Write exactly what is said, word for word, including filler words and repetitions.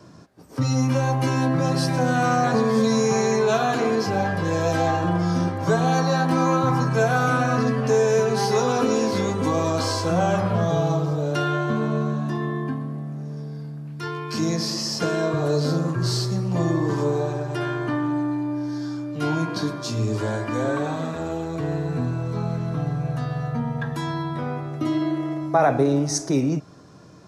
Vida tempestade, Isabel, velha novidade, teu sorriso, bossa nova. Que esse céu azul se mova muito devagar. Parabéns, querido.